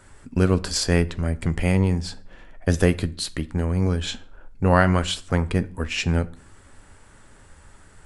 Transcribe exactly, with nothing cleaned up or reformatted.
little to say to my companions, as they could speak no English, nor I much Thlinkit or Chinook.